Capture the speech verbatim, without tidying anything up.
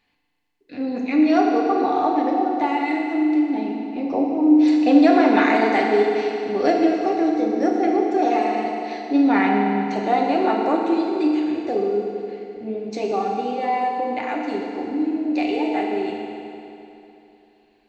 Ừ, em nhớ bữa có mở mà đúng không ta? Thông tin này em cũng không, em nhớ mãi mãi là tại vì bữa em nhớ có đưa trên group Facebook thôi à. Nhưng mà thật ra nếu mà có chuyến đi thẳng từ ừ, Sài Gòn đi ra Côn Đảo thì cũng vậy á, tại vì